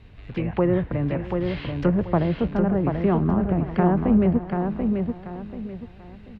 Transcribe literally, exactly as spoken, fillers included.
puede desprender, puede desprender. Entonces para eso está la revisión, ¿no? Cada seis meses, cada seis meses, cada seis meses.